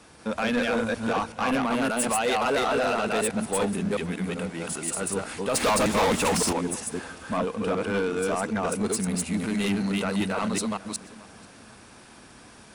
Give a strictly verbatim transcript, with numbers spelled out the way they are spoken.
Eine, ja, äh, ja, eine meiner zwei aller, aller, allerbesten Freundinnen, die mit ihm unterwegs ist. Also das darf ich auch so jetzt mal unter äh, sagen, das wird sie mir nicht übel nehmen und dann die Name ist immer